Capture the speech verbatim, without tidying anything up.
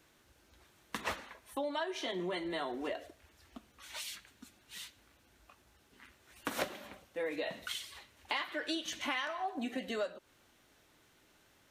Full motion windmill whip. Very good. After each paddle, you could do a